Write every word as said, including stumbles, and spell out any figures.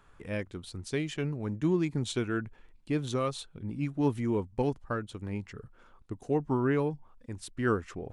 The act of sensation, when duly considered, gives us an equal view of both parts of nature, the corporeal and spiritual.